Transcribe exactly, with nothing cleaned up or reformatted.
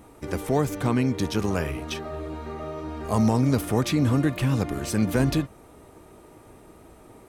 The forthcoming digital age. Among the fourteen hundred calibers invented